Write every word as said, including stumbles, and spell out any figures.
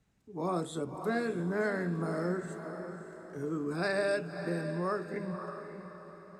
was a veterinarian nurse who had been working